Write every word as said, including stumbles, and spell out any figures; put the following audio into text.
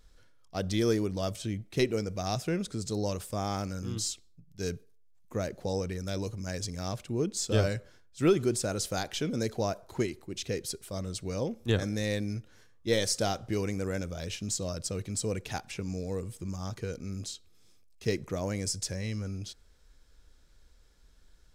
ideally would love to keep doing the bathrooms because it's a lot of fun and mm. they're great quality and they look amazing afterwards. So yeah. it's really good satisfaction and they're quite quick, which keeps it fun as well. Yeah. And then, yeah, start building the renovation side so we can sort of capture more of the market and keep growing as a team. And